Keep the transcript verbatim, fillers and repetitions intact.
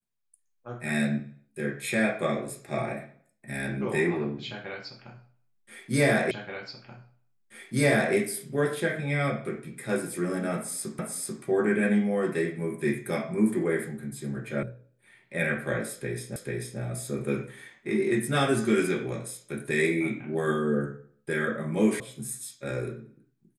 Okay. and their chatbot was Pi, and Cool. they I'll have were, to check it out sometime. I'll have to yeah, check it out sometime. yeah, it's worth checking out, but because it's really not, su- not supported anymore, they've moved, they've got moved away from consumer chat enterprise space space now. So the it- it's not as good as it was, but they Okay. were their emotions uh,